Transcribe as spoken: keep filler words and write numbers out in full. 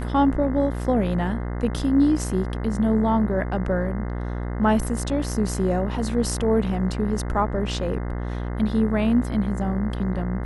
Comparable Florina, the king you seek is no longer a bird. My sister Susio has restored him to his proper shape, and he reigns in his own kingdom.